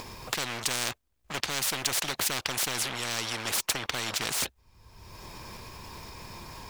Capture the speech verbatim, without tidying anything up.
and uh, the person just looks up and says, yeah, you missed two pages.